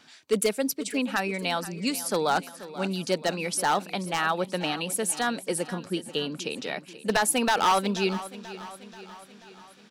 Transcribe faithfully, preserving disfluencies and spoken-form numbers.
The difference between how your nails used to look when you did them yourself and now with the Mani system is a complete game changer. The best thing about Olive and June